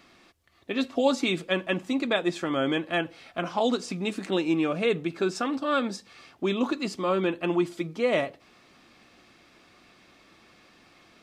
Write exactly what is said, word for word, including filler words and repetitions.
Now just pause here and, and think about this for a moment and, and hold it significantly in your head, because sometimes we look at this moment and we forget